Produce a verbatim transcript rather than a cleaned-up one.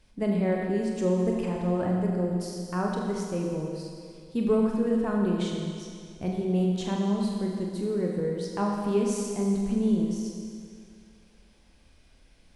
Then Heracles drove the cattle and the goats out of the stables. He broke through the foundations, and he made channels for the two rivers, Alpheus and Peneus.